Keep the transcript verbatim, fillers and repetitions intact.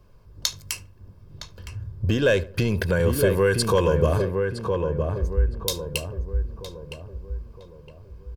Be like pink na your favorite color, ba? Favorite color, ba? Favorite color, ba?